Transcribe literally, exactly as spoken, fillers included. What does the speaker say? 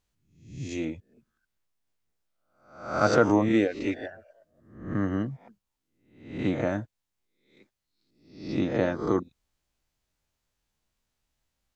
जी। अच्छा ड्रोन भी है, ठीक है। हम्म ठीक है। ठीक है तो